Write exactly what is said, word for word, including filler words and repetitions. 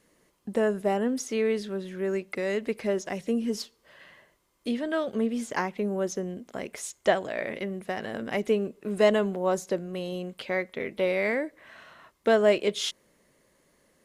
The Venom series was really good because I think his even though maybe his acting wasn't like stellar in Venom, I think Venom was the main character there. But like it